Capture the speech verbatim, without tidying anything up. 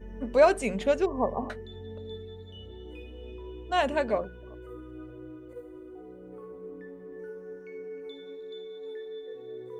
不要警车就好了。那也太搞笑了。